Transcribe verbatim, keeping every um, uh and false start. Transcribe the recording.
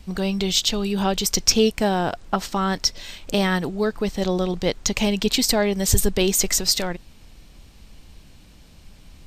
I'm going to show you how just to take a, a font and work with it a little bit to kind of get you started, and this is the basics of starting.